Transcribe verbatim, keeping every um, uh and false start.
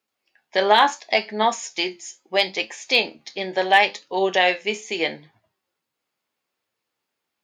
The last agnostids went extinct in the late Ordovician.